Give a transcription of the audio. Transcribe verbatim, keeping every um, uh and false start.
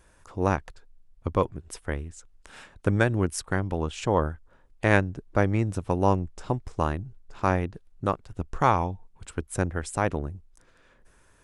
collect, a boatman's phrase, the men would scramble ashore, and, by means of a long tump line tied, not to the prow, which would send her sidling,